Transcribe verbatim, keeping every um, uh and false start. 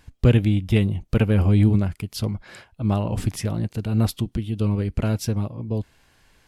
prvý deň prvého júna, keď som mal oficiálne teda nastúpiť do novej práce. Bol